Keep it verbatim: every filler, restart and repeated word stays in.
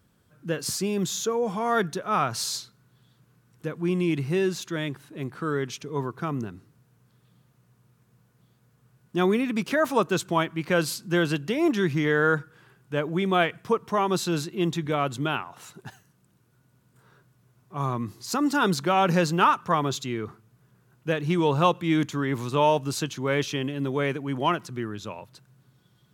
that seem so hard to us that we need His strength and courage to overcome them. Now, we need to be careful at this point because there's a danger here that we might put promises into God's mouth. um, sometimes God has not promised you that He will help you to resolve the situation in the way that we want it to be resolved.